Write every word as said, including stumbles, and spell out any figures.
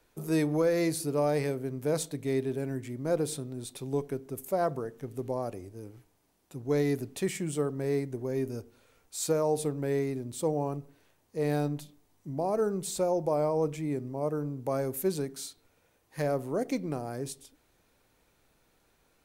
The ways that I have investigated energy medicine is to look at the fabric of the body, the, the way the tissues are made, the way the cells are made, and so on. And modern cell biology and modern biophysics have recognized